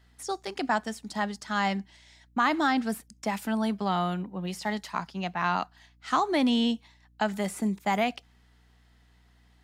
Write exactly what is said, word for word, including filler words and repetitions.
still think about this from time to time. My mind was definitely blown when we started talking about how many of the synthetic